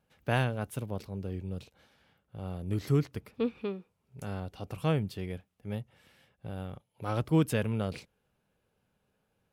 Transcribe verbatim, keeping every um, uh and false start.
байгаль газар болгондоо ер нь бол нөлөөлдөг. Аа тодорхой хэмжээгээр тийм ээ. Аа магадгүй зарим нь бол